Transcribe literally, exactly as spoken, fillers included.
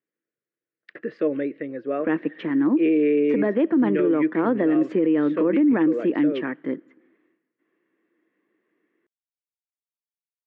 the soulmate thing as well. Traffic Channel is, sebagai pemandu you know, lokal dalam serial so Gordon Ramsay like Uncharted.